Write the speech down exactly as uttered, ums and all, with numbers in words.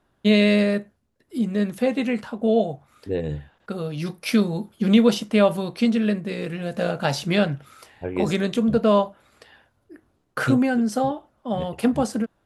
에 있는 페리를 타고 네, 그 유큐 유니버시티 오브 퀸즐랜드를 갖다가 가시면 거기는 좀 알겠습니다. 더 더 핑크. 크면서 네. 어 캠퍼스를